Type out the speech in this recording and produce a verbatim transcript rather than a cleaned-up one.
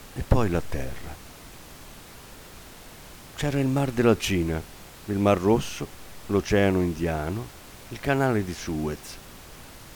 e poi la terra. C'era il mar della Cina, il Mar Rosso, l'Oceano Indiano, il canale di Suez.